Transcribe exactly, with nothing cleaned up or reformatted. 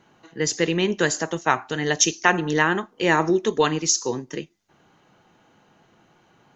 L'esperimento è stato fatto nella città di Milano e ha avuto buoni riscontri.